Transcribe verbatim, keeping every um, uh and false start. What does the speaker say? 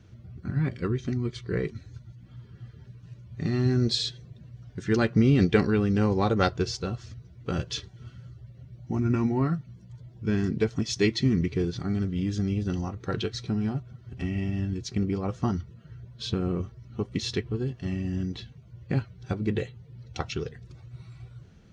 All right, everything looks great. And if you're like me and don't really know a lot about this stuff, but want to know more, then definitely stay tuned, because I'm going to be using these in a lot of projects coming up, and it's going to be a lot of fun. So hope you stick with it, and yeah, have a good day. Talk to you later.